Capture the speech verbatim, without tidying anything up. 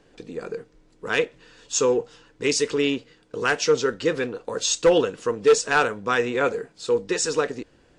to the other, right? So basically, electrons are given or stolen from this atom by the other. So this is like the